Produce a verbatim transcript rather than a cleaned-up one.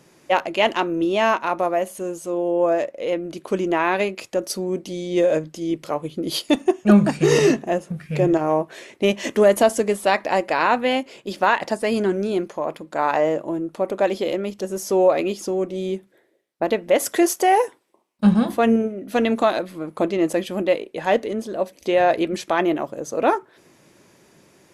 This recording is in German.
Ja, gern am Meer, aber weißt du, so ähm, die Kulinarik dazu, die, äh, die brauche ich nicht. Okay, Also, okay. genau. Nee, du, jetzt hast du gesagt Algarve. Ich war tatsächlich noch nie in Portugal. Und Portugal, ich erinnere mich, das ist so eigentlich so die, warte, Westküste Aha. von, von dem Ko äh, Kontinent, sag ich schon, von der Halbinsel, auf der eben Spanien auch ist, oder?